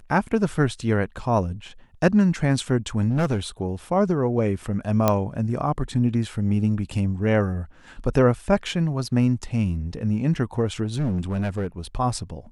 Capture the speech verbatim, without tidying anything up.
After the first year at college, Edmund transferred to another school farther away from M O, and the opportunities for meeting became rarer, but their affection was maintained and the intercourse resumed whenever it was possible.